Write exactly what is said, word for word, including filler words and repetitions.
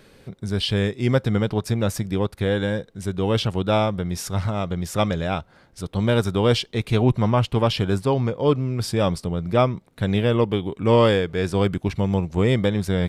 זה שאם אתם באמת רוצים להשיג דירות כאלה, זה דורש עבודה במשרה, במשרה מלאה. זאת אומרת, זה דורש היכרות ממש טובה של אזור מאוד מסוים. זאת אומרת, גם כנראה לא, לא באזורי ביקוש מאוד מאוד גבוהים, בין אם זה